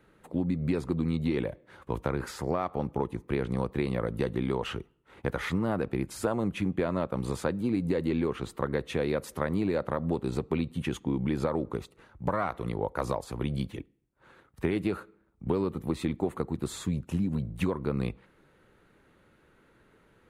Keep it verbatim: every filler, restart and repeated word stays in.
В клубе без году неделя. Во-вторых, слаб он против прежнего тренера, дяди Леши. Это ж надо, перед самым чемпионатом засадили дяди Леши Строгача и отстранили от работы за политическую близорукость. Брат у него оказался вредитель. В-третьих, был этот Васильков какой-то суетливый, дерганый.